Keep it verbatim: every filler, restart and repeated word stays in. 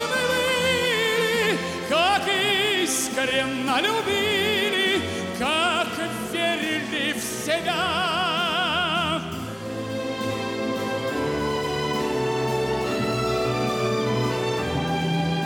Как искренно любили, как верили в себя.